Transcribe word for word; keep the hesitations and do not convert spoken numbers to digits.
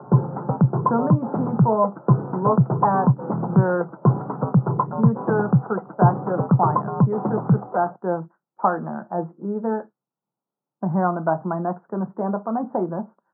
So many people look at their future prospective client, future prospective partner as either, the hair on the back of my neck's going to stand up when I say this,